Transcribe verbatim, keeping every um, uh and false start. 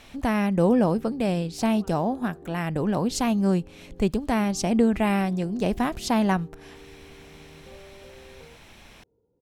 chúng ta đổ lỗi vấn đề sai chỗ hoặc là đổ lỗi sai người thì chúng ta sẽ đưa ra những giải pháp sai lầm.